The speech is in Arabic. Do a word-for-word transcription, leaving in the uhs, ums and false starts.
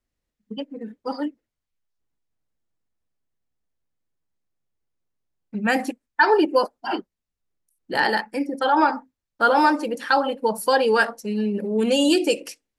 ما انت بتحاولي توفري. لا لا، انت طالما طالما انت بتحاولي توفري وقت ونيتك